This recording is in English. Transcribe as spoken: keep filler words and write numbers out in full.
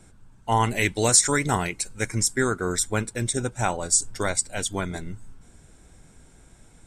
On a blustery night, the conspirators went into the palace dressed as women.